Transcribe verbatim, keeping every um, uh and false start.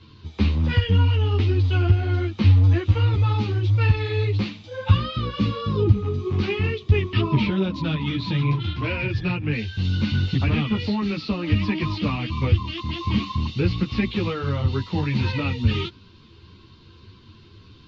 That's not you singing. Uh, it's not me. You I promise. did perform this song at Ticket Stock, but this particular uh, recording is not me.